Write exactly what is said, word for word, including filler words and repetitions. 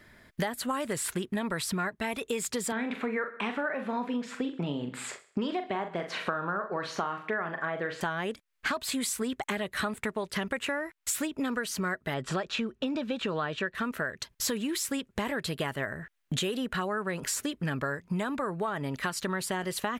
That's why the Sleep Number Smart Bed is designed for your ever-evolving sleep needs. Need a bed that's firmer or softer on either side? Helps you sleep at a comfortable temperature? Sleep Number Smart Beds let you individualize your comfort, so you sleep better together. J D Power ranks Sleep Number number one in customer satisfaction